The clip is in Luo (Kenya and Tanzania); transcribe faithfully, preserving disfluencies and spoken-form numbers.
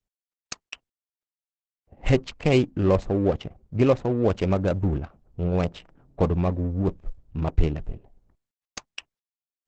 H K loso wuoche, giloso wuoche mag adhula, ng'wech kod mag wuoth mapile pile.